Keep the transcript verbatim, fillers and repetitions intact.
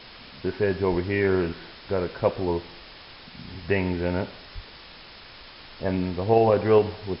This edge over here has got a couple of dings in it. And the hole I drilled with